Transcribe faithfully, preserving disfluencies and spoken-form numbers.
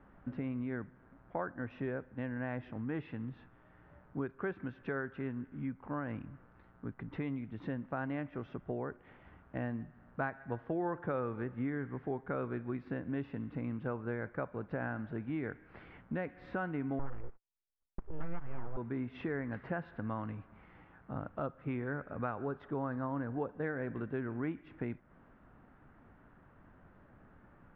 seventeen-year partnership in international missions with Christmas Church in Ukraine. We continue to send financial support, and back before COVID, years before COVID, we sent mission teams over there a couple of times a year. Next Sunday morning, we'll be sharing a testimony uh, up here about what's going on and what they're able to do to reach people.